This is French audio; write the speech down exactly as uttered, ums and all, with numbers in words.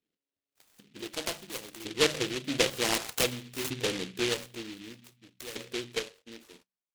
Il est compatible avec les autres outils d'assurance qualité comme P R C Limit ou P H P Test Neko.